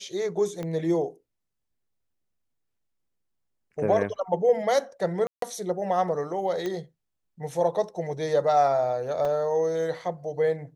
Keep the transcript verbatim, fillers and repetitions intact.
ايه جزء من اليوم. وبرضه تمام. لما ابوهم مات كملوا نفس اللي ابوهم عمله، اللي هو ايه، مفارقات كوميديه بقى، يا- حبوا بنت